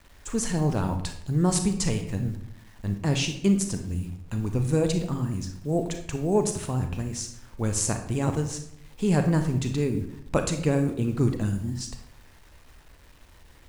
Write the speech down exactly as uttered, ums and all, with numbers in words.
'Twas held out, and must be taken, and as she instantly, and with averted eyes, walked towards the fireplace, where sat the others, he had nothing to do but to go in good earnest.